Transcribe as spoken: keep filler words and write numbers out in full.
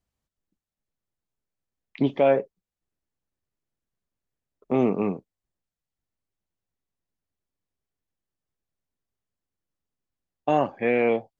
にかい。うんうん。あ、へえ。